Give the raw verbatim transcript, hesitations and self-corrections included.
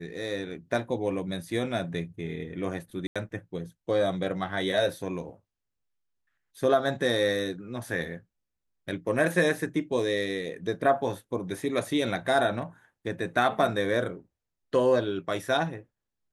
eh, tal como lo mencionas, de que los estudiantes pues puedan ver más allá de solo, solamente, no sé, el ponerse ese tipo de, de trapos, por decirlo así, en la cara, ¿no? Que te tapan de ver todo el paisaje.